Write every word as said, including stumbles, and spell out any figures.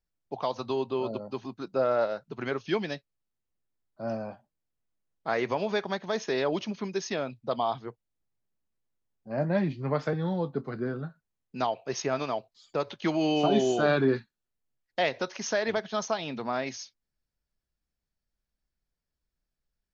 Por causa do, do, é. do, do, da, do primeiro filme, né? É. Aí vamos ver como é que vai ser. É o último filme desse ano, da Marvel. É, né? Não vai sair nenhum outro depois dele, né? Não, esse ano não. Tanto que o... Sai série. É, tanto que série vai continuar saindo, mas...